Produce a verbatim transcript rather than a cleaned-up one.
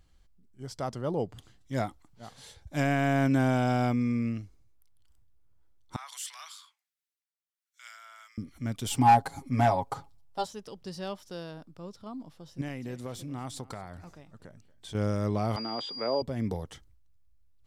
Je staat er wel op. Ja. ja. En um, hagelslag um, met de smaak melk. Was dit op dezelfde boterham? Of was dit nee, dit was naast elkaar. Oké. Okay. Okay. Ze lagen naast, wel op één bord.